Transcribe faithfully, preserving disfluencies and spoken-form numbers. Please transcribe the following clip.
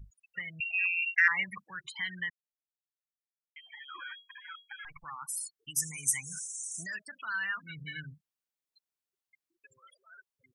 been five or ten minutes. Mike Ross, he's amazing. Note to file. Mm-hmm.